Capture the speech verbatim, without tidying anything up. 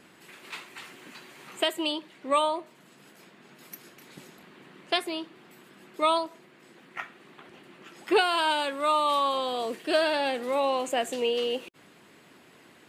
Sesame, roll. Sesame, roll. Good roll. Good roll, Sesame.